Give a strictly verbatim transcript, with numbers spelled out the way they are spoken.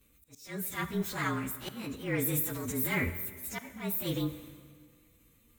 Show-stopping flowers and irresistible desserts. Start by saving